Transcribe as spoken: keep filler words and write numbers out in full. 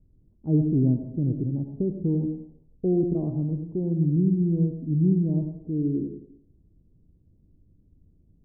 hay estudiantes que no tienen acceso, o trabajamos con niños y niñas que